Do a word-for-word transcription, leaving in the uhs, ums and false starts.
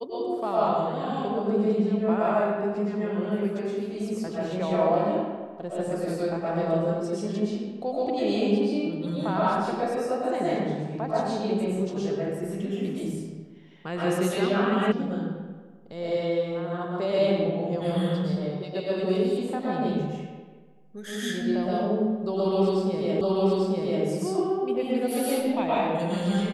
Todo mundo fala, né? Ah, eu não entendi meu pai, eu entendi minha mãe, foi difícil. A gente olha para essa pessoa que está relatando isso, a gente compreende em parte o que a pessoa está dizendo. A gente empatia, pensa, puxa, deve ter sido difícil. Mas você jamais imagina é, na pele, realmente, é, pega doer fisicamente. Então, doloroso que é, doloroso que é. Isso me refiro a meu pai, né?